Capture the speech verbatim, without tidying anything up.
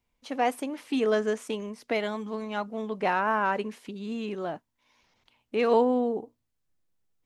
Tivessem filas, assim, esperando em algum lugar, em fila. Eu